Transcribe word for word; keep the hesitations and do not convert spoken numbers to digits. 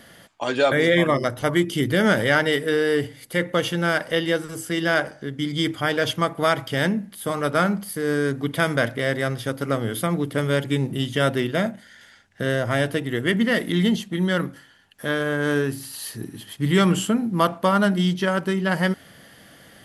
Acayip hızlı Eyvallah hareket. tabii ki değil mi? Yani e, tek başına el yazısıyla e, bilgiyi paylaşmak varken sonradan e, Gutenberg, eğer yanlış hatırlamıyorsam, Gutenberg'in icadıyla e, hayata giriyor. Ve bir de ilginç, bilmiyorum, e, s- biliyor musun, matbaanın icadıyla hem